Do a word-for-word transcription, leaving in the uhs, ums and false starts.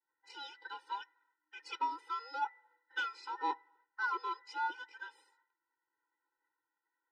ティーください。いちばんさんの電車をご利用中行きです。